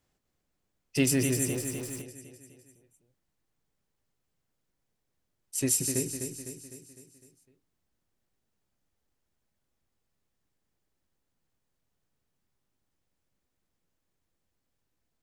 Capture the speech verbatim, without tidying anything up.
Sí, sí, sí, sí, sí, sí, sí, sí, sí.